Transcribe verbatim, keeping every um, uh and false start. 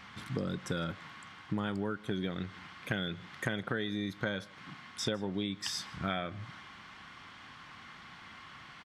but uh, my work has gone kind of kind of crazy these past several weeks. Uh,